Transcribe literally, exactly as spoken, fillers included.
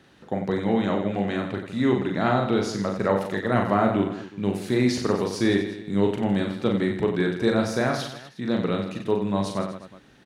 acompanhou em algum momento aqui, obrigado. Esse material fica gravado no Face para você, em outro momento, também poder ter acesso. E lembrando que todo o nosso material